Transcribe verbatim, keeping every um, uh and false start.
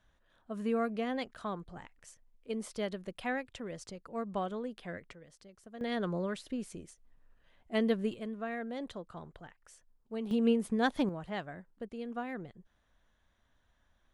of the organic complex instead of the characteristic or bodily characteristics of an animal or species, and of the environmental complex, when he means nothing whatever but the environment.